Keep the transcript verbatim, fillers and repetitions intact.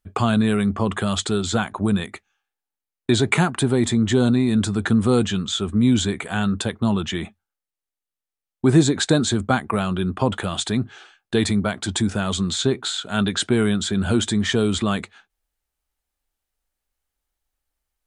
pioneering podcaster Zach Winnick, is a captivating journey into the convergence of music and technology. With his extensive background in podcasting, dating back to two thousand six, and experience in hosting shows like